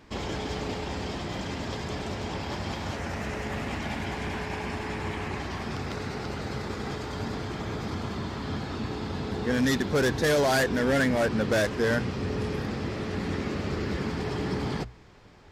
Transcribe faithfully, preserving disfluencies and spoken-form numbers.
You're going to need to put a tail light and a running light in the back there.